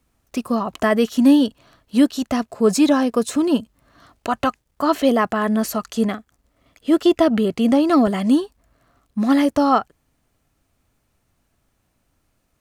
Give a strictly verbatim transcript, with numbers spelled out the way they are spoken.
अस्तिको हप्तादेखि नै यो किताब खोजिरहेको छु नि, पटक्क फेला पार्न सकिनँ। यो किताब भेटिँदैन होला नि? मलाई त